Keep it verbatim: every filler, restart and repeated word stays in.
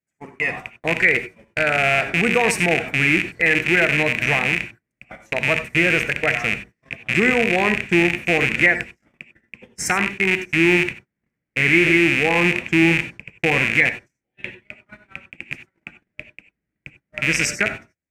Forget. Okay, uh, we don't smoke weed and we are not drunk. So, but here is the question. Do you want to forget something you really want to forget? This is cut.